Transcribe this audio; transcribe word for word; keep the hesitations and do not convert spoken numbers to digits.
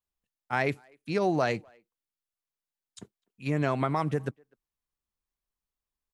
I feel like, you know, my mom did the